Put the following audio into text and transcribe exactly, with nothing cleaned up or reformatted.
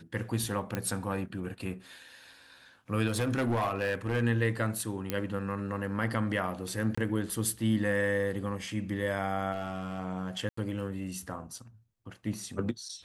Per questo lo apprezzo ancora di più perché lo vedo sempre uguale, pure nelle canzoni, capito? Non, non è mai cambiato, sempre quel suo stile riconoscibile a cento chilometri di distanza. Fortissimo.